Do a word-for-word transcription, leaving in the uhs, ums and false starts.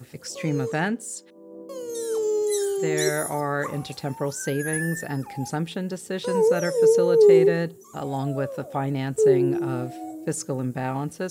extreme events. There are intertemporal savings and consumption decisions that are facilitated, along with the financing of fiscal imbalances.